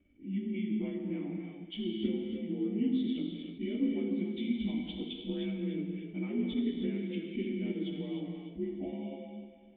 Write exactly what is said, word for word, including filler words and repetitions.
you eat right now to build your immune system. The other one is a detox that's brand new, and I would take advantage of getting that as well. We all